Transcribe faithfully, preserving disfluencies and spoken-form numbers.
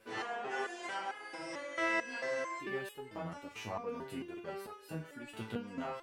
Die ersten Wanderschaben, die über Sachsen flüchteten nach